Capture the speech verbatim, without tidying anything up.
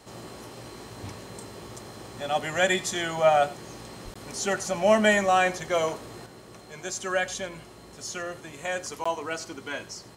And I'll be ready to uh, insert some more main line to go in this direction to serve the heads of all the rest of the beds.